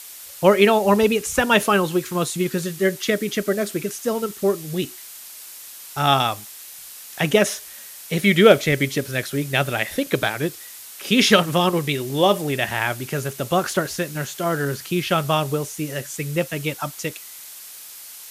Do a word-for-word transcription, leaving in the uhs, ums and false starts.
Or, you know, or maybe it's semifinals week for most of you because their championship are next week. It's still an important week. Um, I guess if you do have championships next week, now that I think about it, Keyshawn Vaughn would be lovely to have, because if the Bucs start sitting their starters, Keyshawn Vaughn will see a significant uptick